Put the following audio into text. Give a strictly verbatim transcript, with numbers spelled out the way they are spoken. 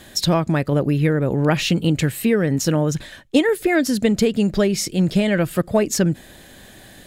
talk, Michael, that we hear about Russian interference and all this. Interference has been taking place in Canada for quite some